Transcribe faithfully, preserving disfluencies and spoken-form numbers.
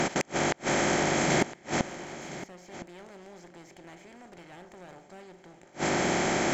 совсем белый музыка из кинофильма бриллиантовая рука ютуб